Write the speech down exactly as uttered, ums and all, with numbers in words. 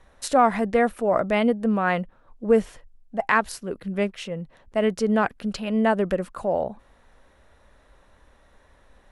Starr had therefore abandoned the mine with the absolute conviction that it did not contain another bit of coal.